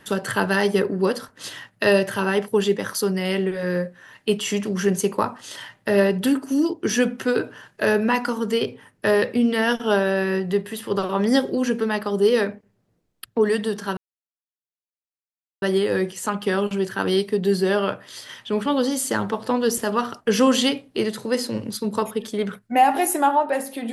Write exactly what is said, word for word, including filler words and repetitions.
soit travail ou autre, euh, travail, projet personnel, euh, études ou je ne sais quoi. Euh, du coup, je peux euh, m'accorder euh, une heure euh, de plus pour dormir ou je peux m'accorder, euh, au lieu de travailler euh, cinq heures, je vais travailler que deux heures. Donc je pense aussi que c'est important de savoir jauger et de trouver son, son propre équilibre. Mais après, c'est marrant parce que du